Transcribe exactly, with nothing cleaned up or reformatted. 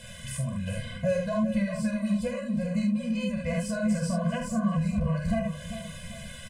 Euh, donc, ce week-end, des milliers de personnes se sont rassemblées pour le très